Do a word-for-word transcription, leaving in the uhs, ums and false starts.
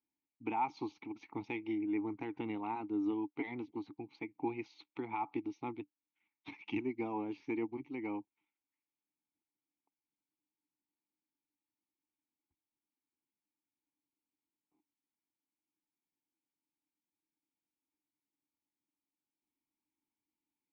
braços que você consegue levantar toneladas ou pernas que você consegue correr super rápido, sabe? Que legal, acho que seria muito legal.